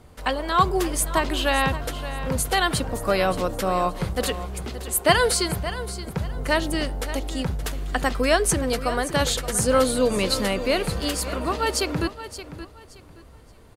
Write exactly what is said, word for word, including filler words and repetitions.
Ale na ogół jest tak, że staram się pokojowo to... Znaczy, staram się, staram się każdy taki atakujący mnie komentarz zrozumieć najpierw i spróbować jakby